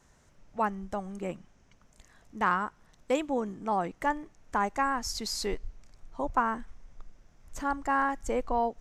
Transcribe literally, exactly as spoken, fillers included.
運動型。那你們來跟大家說說，好吧？參加這個